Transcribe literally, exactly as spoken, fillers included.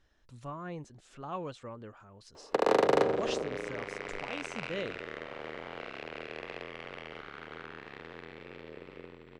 vines and flowers around their houses. They wash themselves twice a day.